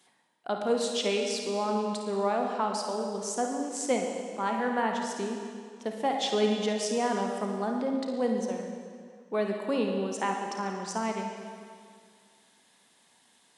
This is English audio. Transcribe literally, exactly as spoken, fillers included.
A post-chaise belonging to the royal household was suddenly sent by Her Majesty to fetch Lady Josiana from London to Windsor, where the Queen was at the time residing.